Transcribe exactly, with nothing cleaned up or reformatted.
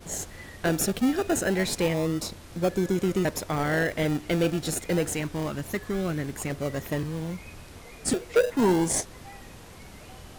Um, so can you help us understand what these steps are, and, and maybe just an example of a thick rule and an example of a thin rule? So thick rules